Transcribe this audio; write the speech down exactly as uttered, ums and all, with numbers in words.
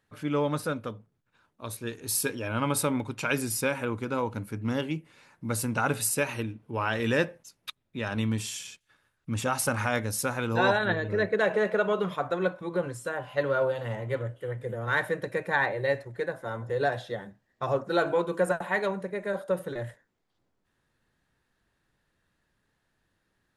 في اللي هو مثلا، طب اصل الس... يعني انا مثلا ما كنتش عايز الساحل وكده، هو كان في دماغي. بس انت عارف الساحل وعائلات، يعني مش مش احسن حاجة الساحل اللي هو لا لا، انا كده في... كده كده كده برضه محضر لك فوجة من الساحل حلوه قوي يعني، هيعجبك كده كده، وانا عارف انت كده كده عائلات وكده، فما تقلقش يعني، هحط لك برضه كذا حاجه وانت كده كده اختار في الاخر.